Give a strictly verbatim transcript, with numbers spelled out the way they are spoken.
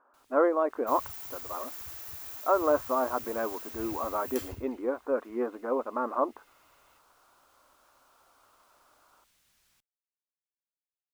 Very likely not, said the Baron. Unless I had been able to do as I did in India thirty years ago at a manhunt.